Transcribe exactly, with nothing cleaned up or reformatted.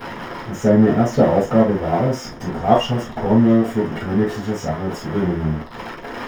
Seine erste Aufgabe war es, die Grafschaft Cornwall für die königliche Sache zu gewinnen.